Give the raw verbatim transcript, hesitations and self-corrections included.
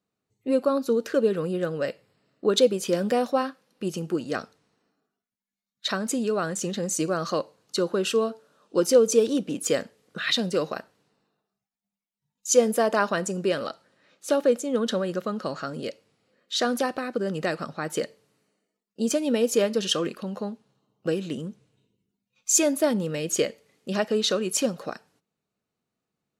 月光族特别容易认为，我这笔钱该花，毕竟不一样。长期以往形成习惯后，就会说我就借一笔钱，马上就还。现在大环境变了，消费金融成为一个风口行业，商家巴不得你贷款花钱。以前你没钱就是手里空空，为零。现在你没钱，你还可以手里欠款。